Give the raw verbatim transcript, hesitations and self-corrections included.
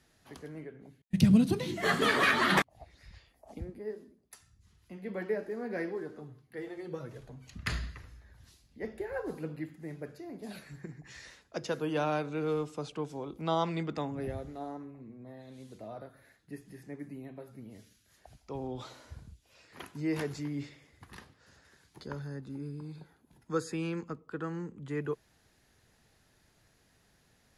फिक्र नहीं करनी। क्या बोला तूने? इनके इनके बर्थडे आते हैं मैं गायब हो जाता हूँ, कहीं ना कहीं भाग जाता हूँ। या क्या मतलब गिफ्ट दें, बच्चे हैं क्या? अच्छा तो यार फर्स्ट ऑफ ऑल नाम नहीं बताऊंगा यार, नाम मैं नहीं बता रहा, जिस जिसने भी दिए हैं बस दिए हैं। तो ये है जी, क्या है जी, वसीम अकरम जे डो